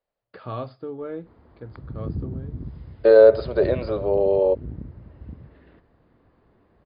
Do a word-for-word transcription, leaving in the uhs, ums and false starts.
Castaway? Kennst du Castaway? Äh, das mit der Insel, wo